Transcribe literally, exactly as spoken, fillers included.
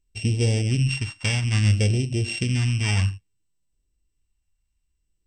Fizeram Winchester na medalha de Shenandoah.